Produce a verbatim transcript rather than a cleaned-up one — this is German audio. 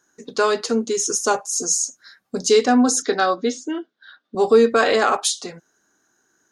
die Bedeutung dieses Satzes, und jeder muss genau wissen, worüber er abstimmt.